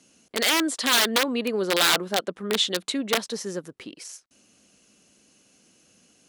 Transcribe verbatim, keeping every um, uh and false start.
In Anne's time, no meeting was allowed without the permission of two justices of the peace.